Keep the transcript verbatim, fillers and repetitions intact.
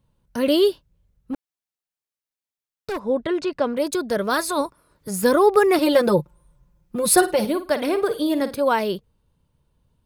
अड़े! मूं त होटल जे कमरे जो दरवाज़ो ज़रो बि न हिलंदो। मूं सां पहिरियों कॾहिं बि इएं न थियो आहे।